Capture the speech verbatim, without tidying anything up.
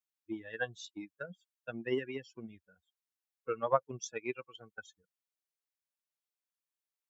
la majoria eren xiïtes, també hi havia sunnites, però no va aconseguir representació.